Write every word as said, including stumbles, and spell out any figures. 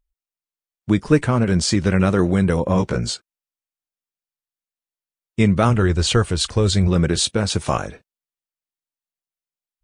We click on it and see that another window opens. In boundary, the surface closing limit is specified.